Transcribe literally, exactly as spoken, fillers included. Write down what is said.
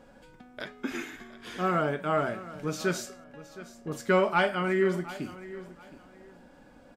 All right, all right. Let's just let's just let's go. I, I'm gonna use the key.